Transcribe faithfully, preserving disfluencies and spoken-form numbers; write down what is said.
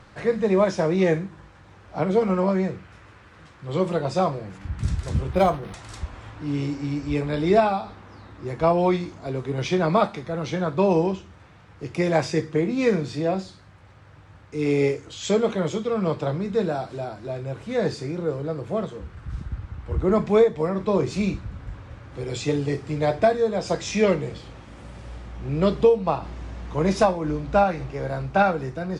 a la gente le vaya bien, a nosotros no nos va bien. Nosotros fracasamos, nos frustramos. Y, y, y en realidad, y acá voy a lo que nos llena más, que acá nos llena a todos, es que las experiencias eh, son los que a nosotros nos transmiten la, la, la energía de seguir redoblando esfuerzos. Porque uno puede poner todo de sí, pero si el destinatario de las acciones no toma con esa voluntad inquebrantable, tan